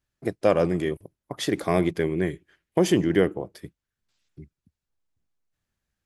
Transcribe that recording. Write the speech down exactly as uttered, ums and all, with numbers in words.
하겠다라는 게 확실히 강하기 때문에 훨씬 유리할 것 같아. 음.